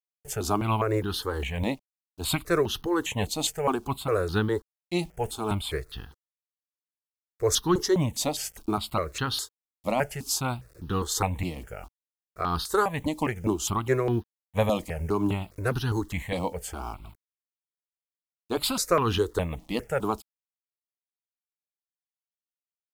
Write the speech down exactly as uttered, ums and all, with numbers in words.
zamilovaný do své ženy, se kterou společně cestovali po celé zemi i po celém světě. Po skončení cest nastal čas vrátit se do San Diega a strávit několik dnů s rodinou ve velkém domě na břehu Tichého oceánu. Jak se stalo, že ten dvacet